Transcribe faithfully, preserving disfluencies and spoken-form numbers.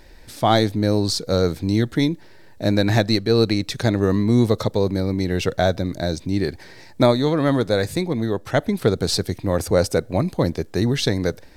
five mils of neoprene, and then had the ability to kind of remove a couple of millimeters or add them as needed. Now, you'll remember that I think when we were prepping for the Pacific Northwest at one point that they were saying that